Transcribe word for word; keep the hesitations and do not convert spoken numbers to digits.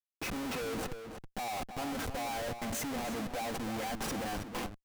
changes uh, on the fly and see how the browser reacts to them.